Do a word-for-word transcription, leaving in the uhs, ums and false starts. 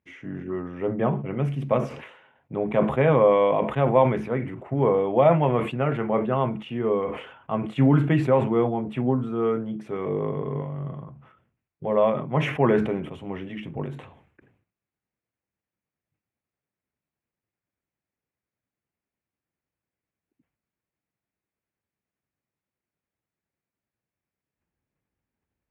Je je j'aime bien, j'aime bien ce qui se passe. Donc après, heu, après à voir, mais c'est vrai que du coup, heu, ouais, moi ma finale, j'aimerais bien un petit, heu, un petit Wolves Pacers, ouais, ou un petit Wolves, heu, Knicks, heu, voilà. Moi je suis pour l'Est, hein, de toute façon, moi j'ai dit que j'étais pour l'Est.